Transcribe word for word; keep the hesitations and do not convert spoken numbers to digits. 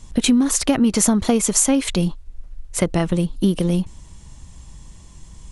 "But you must get me to some place of safety," said Beverly eagerly.